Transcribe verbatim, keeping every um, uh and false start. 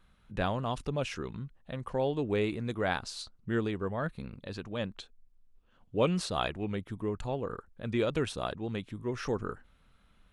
down off the mushroom and crawled away in the grass, merely remarking as it went, "One side will make you grow taller, and the other side will make you grow shorter."